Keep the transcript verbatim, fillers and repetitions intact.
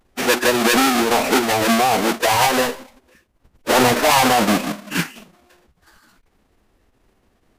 البري رحمه الله تعالى ونفعنا به.